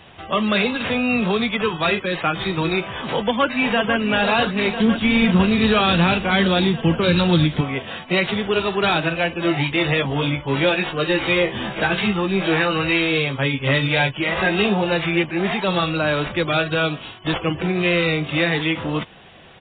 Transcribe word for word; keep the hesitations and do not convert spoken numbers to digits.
और महेंद्र सिंह धोनी की जो वाइफ है साक्षी धोनी, वो बहुत ही ज्यादा नाराज है क्योंकि धोनी की जो आधार कार्ड वाली फोटो है ना वो लीक हो गई है। एक्चुअली पूरा का पूरा आधार कार्ड का जो डिटेल है वो लीक हो गया और इस वजह से साक्षी धोनी जो है उन्होंने भाई कह लिया कि ऐसा नहीं होना चाहिए, प्रिवेसी का मामला है। उसके बाद जिस कंपनी ने किया है लीक वो